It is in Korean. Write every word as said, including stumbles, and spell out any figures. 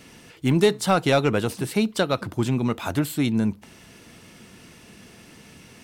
임대차 계약을 맺었을 때 세입자가 그 보증금을 받을 수 있는